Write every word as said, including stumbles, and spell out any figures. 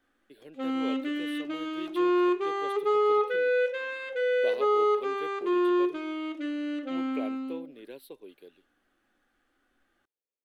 ଘଣ୍ଟାରୁ ଅଧିକ ସମୟ ଦେଇ ଯେଉଁ ଖାଦ୍ୟ ପ୍ରସ୍ତୁତ କରିଥିଲି ତାହା ଓଭନରେ ପୋଡ଼ିଯିବାରୁ ମୁଁ କ୍ଳାନ୍ତ ଓ ନିରାଶ ହୋଇଗଲି।